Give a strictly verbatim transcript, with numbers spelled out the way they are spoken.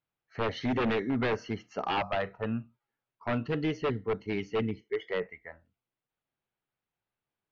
Verschiedene Übersichtsarbeiten konnten diese Hypothese nicht bestätigen.